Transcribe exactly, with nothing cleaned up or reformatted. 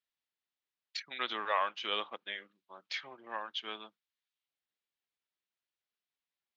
听着就让人觉得很那个什么，听着就让人觉得